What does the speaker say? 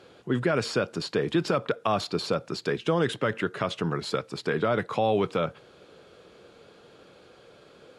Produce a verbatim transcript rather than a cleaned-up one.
We've got to set the stage. It's up to us to set the stage. Don't expect your customer to set the stage. I had a call with a